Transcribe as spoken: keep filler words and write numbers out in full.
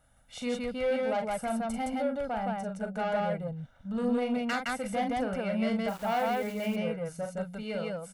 She appeared like some tender plant of the garden, blooming accidentally amid the hardier natives of the fields.